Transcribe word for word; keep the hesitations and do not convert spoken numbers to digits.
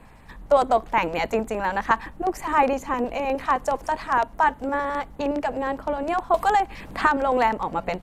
ตัวตกแต่งเนี่ยจริงๆแล้วนะคะลูกชายดิฉันเองค่ะจบสถาปัตย์มาอินกับงานโคโลเนียลเขาก็เลยทำโรงแรมออกมาเป็น